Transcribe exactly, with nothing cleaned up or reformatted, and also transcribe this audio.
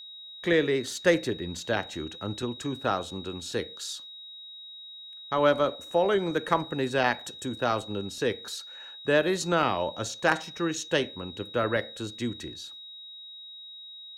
clearly stated in statute until two thousand six. However, following the Companies Act two thousand six, there is now a statutory statement of directors' duties.